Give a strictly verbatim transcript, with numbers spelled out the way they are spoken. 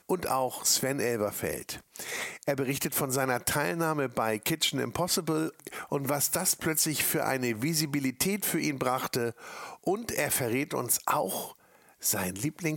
und auch Sven Elberfeld. Er berichtet von seiner Teilnahme bei Kitchen Impossible und was das plötzlich für eine Visibilität für ihn brachte. Und er verrät uns auch sein Lieblings